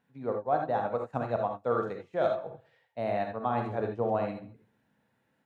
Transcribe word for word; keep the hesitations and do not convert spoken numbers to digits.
give you a rundown of what's coming up on Thursday's show and remind you how to join